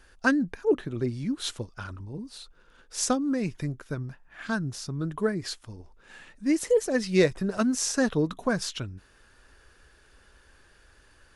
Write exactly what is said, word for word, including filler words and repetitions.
undoubtedly useful animals. Some may think them handsome and graceful. This is as yet an unsettled question.